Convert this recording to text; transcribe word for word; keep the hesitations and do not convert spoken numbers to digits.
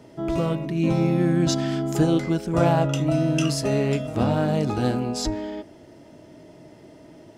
Plugged ears filled with rap music, violence.